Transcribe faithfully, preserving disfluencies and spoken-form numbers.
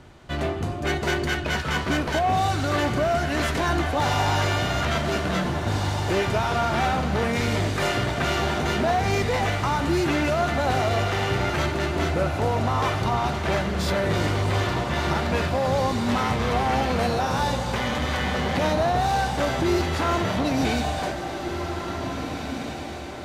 Before little birdies can fly, they gotta have wings. Maybe I need your love before my heart can change, and before my lonely life can ever be complete.